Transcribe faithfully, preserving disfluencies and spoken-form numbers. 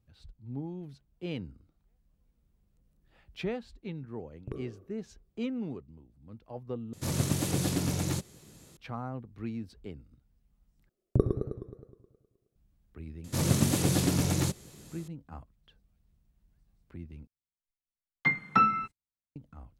moves in. Chest in drawing is this inward movement of the child breathes in. Breathing in. Breathing out. Breathing out.